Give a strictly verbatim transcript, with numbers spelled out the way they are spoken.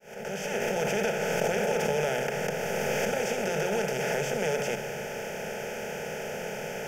可是我觉得回过头来，赖清德的问题还是没有解。